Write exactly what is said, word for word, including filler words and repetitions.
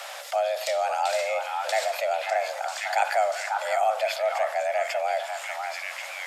positíván, ale negatívan pre kakao je ovdje slučaj kada rečemo